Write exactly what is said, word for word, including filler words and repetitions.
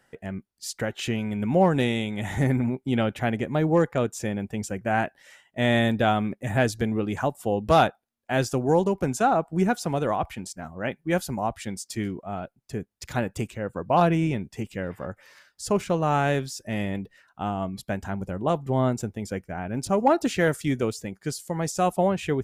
am stretching in the morning and, you know, trying to get my workouts in and things like that. And um, it has been really helpful. But as the world opens up, we have some other options now, right? We have some options to uh, to, to kind of take care of our body and take care of our social lives and um, spend time with our loved ones and things like that. And so I wanted to share a few of those things because for myself, I want to share with